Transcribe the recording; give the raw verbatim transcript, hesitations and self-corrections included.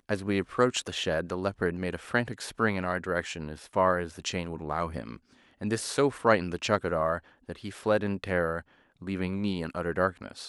As we approached the shed, the leopard made a frantic spring in our direction as far as the chain would allow him, and this so frightened the chukadar that he fled in terror, leaving me in utter darkness.